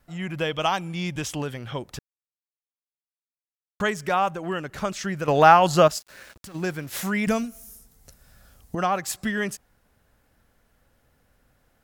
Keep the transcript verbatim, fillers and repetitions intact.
you today, but I need this living hope today. Praise God that we're in a country that allows us to live in freedom. We're not experiencing